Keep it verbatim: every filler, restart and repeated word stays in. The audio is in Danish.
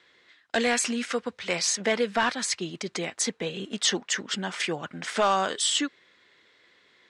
Og lad os lige få på plads, hvad det var, der skete der tilbage i to tusind og fjorten. For syv